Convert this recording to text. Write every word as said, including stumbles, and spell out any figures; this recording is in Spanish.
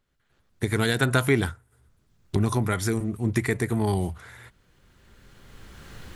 De que no haya tanta fila. Uno comprarse un, un tiquete como